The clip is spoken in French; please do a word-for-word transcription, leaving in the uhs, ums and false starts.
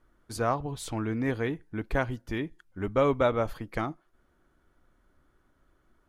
Ces arbres sont le néré, le karité, le baobab africain,